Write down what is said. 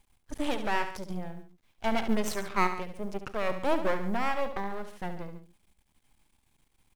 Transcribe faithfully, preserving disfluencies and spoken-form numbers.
But they laughed at him and at Mister Hawkins and declared they were not at all offended.